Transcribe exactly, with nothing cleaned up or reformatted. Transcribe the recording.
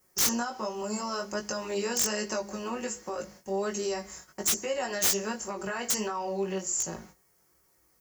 Жена помыла, потом ее за это окунули в подполье, а теперь она живет в ограде на улице.